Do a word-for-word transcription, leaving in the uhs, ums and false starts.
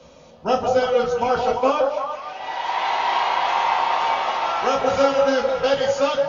Representatives Marsha Fudge, Representative Betty Sutton,